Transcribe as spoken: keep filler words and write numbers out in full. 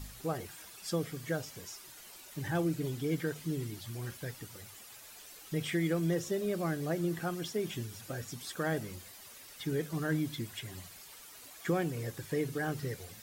life, social justice, and how we can engage our communities more effectively. Make sure you don't miss any of our enlightening conversations by subscribing to it on our YouTube channel. Join me at the Faith Roundtable